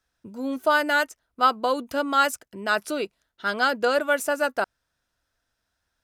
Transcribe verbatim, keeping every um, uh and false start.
गुंफा नाच वा बौध्द मास्क नाचूय हांगा दर वर्सा जाता.